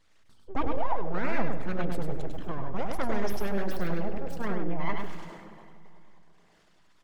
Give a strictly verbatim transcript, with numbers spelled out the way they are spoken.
But you are wild coming to such a topic, so last time I was trying to perform that.